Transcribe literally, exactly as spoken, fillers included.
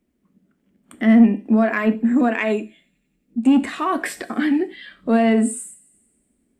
And what I what I detoxed on was